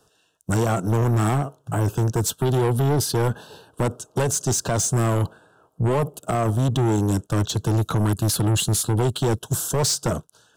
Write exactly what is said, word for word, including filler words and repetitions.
Now, yeah, no, nah, I think that's pretty obvious, yeah. But let's discuss now, what are we doing at Deutsche Telekom I T Solutions Slovakia to foster